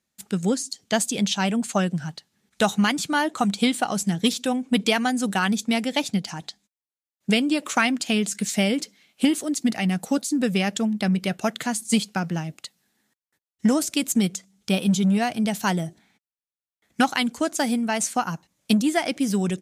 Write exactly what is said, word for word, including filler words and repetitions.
bewusst, dass die Entscheidung Folgen hat. Doch manchmal kommt Hilfe aus einer Richtung, mit der man so gar nicht mehr gerechnet hat. Wenn dir Crime Tales gefällt, hilf uns mit einer kurzen Bewertung, damit der Podcast sichtbar bleibt. Los geht's mit Der Ingenieur in der Falle. Noch ein kurzer Hinweis vorab. In dieser Episode